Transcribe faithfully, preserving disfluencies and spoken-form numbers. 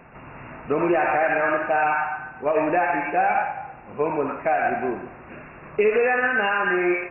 domuri akaya naoneka wa ulaika humul kadhibun. Ibirana nani